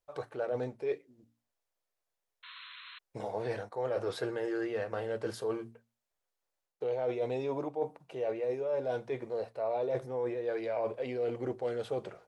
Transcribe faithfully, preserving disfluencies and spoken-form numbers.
pues claramente, no, eran como las doce del mediodía, imagínate el sol. Entonces había medio grupo que había ido adelante, donde estaba la exnovia y había ido el grupo de nosotros.